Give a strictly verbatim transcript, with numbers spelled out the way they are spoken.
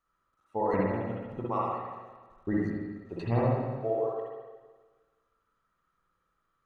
For an end the mind, reason, the talent, or